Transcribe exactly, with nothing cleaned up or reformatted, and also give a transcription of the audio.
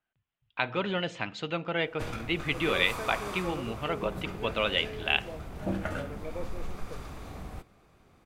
ଆଗରୁ ଜଣେ ସାଂସଦଙ୍କର ଏକ ହିନ୍ଦୀ ଭିଡିଓରେ ପାଟି ଓ ମୁହଁର ଗତିକୁ ବଦଳ ଯାଇଥିଲା ।